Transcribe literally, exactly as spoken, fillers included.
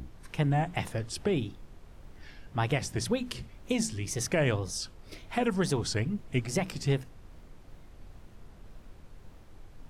can their efforts be? My guest this week is Lisa Scales, Head of Resourcing, Executive